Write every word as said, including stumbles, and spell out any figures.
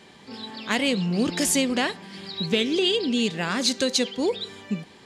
అరే మూర్ఖసేవుడా, వెళ్ళి నీ రాజుతో చెప్పు,